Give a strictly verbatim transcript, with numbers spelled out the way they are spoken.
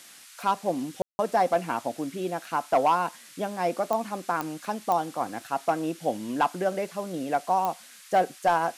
ครับผมผมเข้าใจปัญหาของคุณพี่นะครับแต่ว่ายังไงก็ต้องทำตามขั้นตอนก่อนนะครับตอนนี้ผมรับเรื่องได้เท่านี้แล้วก็จะจะ